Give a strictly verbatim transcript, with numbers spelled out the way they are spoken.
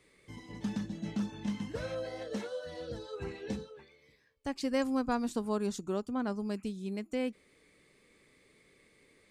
Ταξιδεύουμε, πάμε στο βόρειο συγκρότημα να δούμε τι γίνεται.